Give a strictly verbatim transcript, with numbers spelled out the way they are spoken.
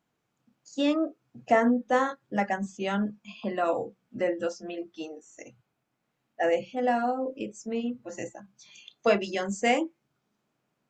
¿Quién canta la canción Hello del dos mil quince? La de Hello, it's me, pues esa. ¿Fue Beyoncé,